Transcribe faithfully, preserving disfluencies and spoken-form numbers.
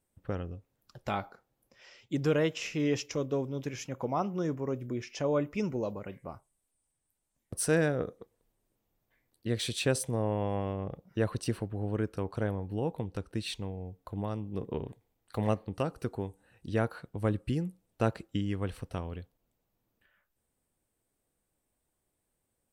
попереду. Так. І, до речі, щодо внутрішньокомандної боротьби, ще у Альпін була боротьба. Це, якщо чесно, я хотів обговорити окремим блоком тактичну командну, командну тактику, як в Альпін, так і в Альфа Таурі.